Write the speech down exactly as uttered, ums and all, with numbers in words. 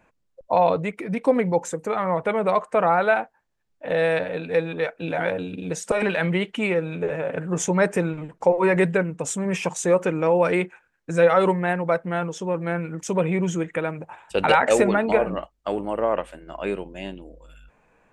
اه دي دي كوميك بوكس بتبقى معتمده اكتر على آه، ال- ال- ال- الستايل الامريكي، ال- الرسومات القويه جدا، تصميم الشخصيات اللي هو ايه، زي ايرون مان وباتمان وسوبرمان، السوبر هيروز والكلام ده، على تصدق عكس اول المانجا. مره اول مره اعرف ان ايرون مان